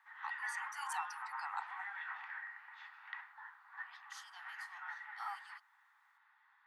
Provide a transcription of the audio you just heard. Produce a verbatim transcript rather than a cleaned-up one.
女性最讲究这个了。是的，没错。呃，有。